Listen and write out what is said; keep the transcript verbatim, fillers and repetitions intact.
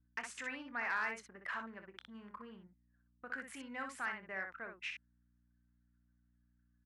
I strained my eyes for the coming of the king and queen, but could see no sign of their approach.